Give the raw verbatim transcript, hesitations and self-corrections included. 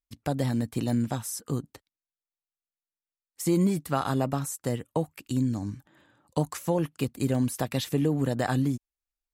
slipade henne till en vass udd. Zenit var alabaster och innon, och folket i de stackars förlorade ali